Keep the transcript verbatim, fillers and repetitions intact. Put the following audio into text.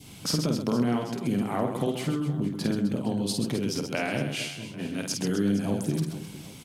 sometimes burnout in our culture, we tend to almost look at it as a badge, and that's very unhealthy.